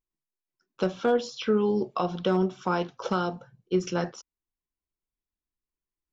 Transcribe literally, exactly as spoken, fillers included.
The first rule of Don't Fight Club is Let's